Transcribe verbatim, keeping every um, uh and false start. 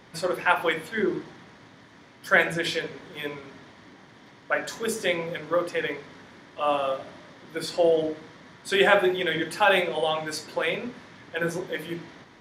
sort of halfway through transition in by twisting and rotating uh, this whole. So you have the you know you're tutting along this plane, and as, if you